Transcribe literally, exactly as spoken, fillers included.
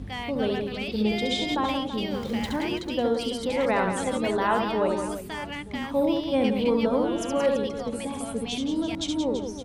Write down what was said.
The magician by him turned to those who stood around, said in a loud voice, "Behold him who alone is worthy to possess the gem of jewels."